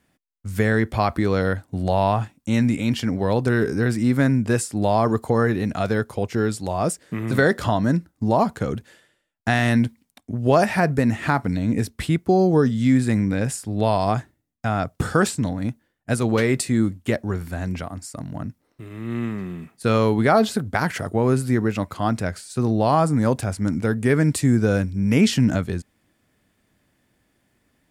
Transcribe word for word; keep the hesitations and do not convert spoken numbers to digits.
very popular law in the ancient world. There, there's even this law recorded in other cultures' laws. Mm-hmm. It's a very common law code. And what had been happening is people were using this law uh, personally as a way to get revenge on someone. Mm. So we got to just like backtrack. What was the original context? So the laws in the Old Testament, they're given to the nation of Israel.